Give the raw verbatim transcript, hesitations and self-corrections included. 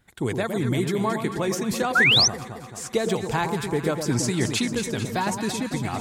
with every major marketplace and shopping cart. Schedule package pickups and see your cheapest and fastest shipping options.